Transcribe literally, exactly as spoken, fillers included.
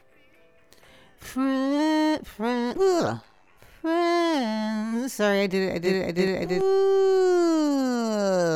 Friend, friend, ugh. Friends. Sorry, I did it. I did it. I did it. I did it.